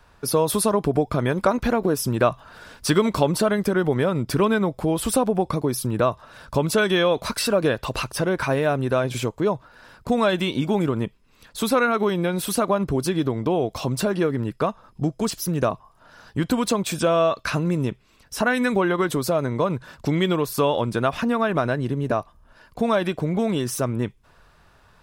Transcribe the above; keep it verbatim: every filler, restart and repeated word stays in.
그래서 수사로 보복하면 깡패라고 했습니다. 지금 검찰 행태를 보면 드러내놓고 수사 보복하고 있습니다. 검찰개혁 확실하게 더 박차를 가해야 합니다 해주셨고요. 콩 아이디 이공일오님, 수사를 하고 있는 수사관 보직 이동도 검찰개혁입니까? 묻고 싶습니다. 유튜브 청취자 강민님, 살아있는 권력을 조사하는 건 국민으로서 언제나 환영할 만한 일입니다. 콩 아이디 공공일삼님,